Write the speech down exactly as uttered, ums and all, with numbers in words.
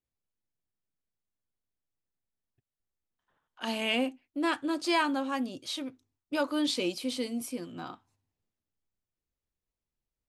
哎，那那这样的话，你是要跟谁去申请呢？